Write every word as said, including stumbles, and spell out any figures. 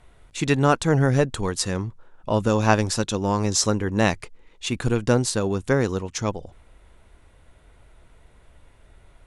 She did not turn her head towards him, although having such a long and slender neck, she could have done so with very little trouble.